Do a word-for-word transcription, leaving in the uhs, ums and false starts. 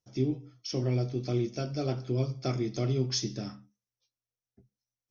actiu sobre la totalitat de l'actual territori occità.